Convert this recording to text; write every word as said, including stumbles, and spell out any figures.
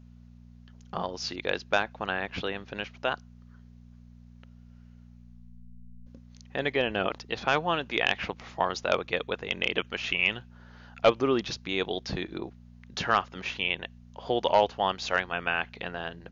I'll see you guys back when I actually am finished with that. And again, a note, if I wanted the actual performance that I would get with a native machine, I would literally just be able to turn off the machine, hold Alt while I'm starting my Mac, and then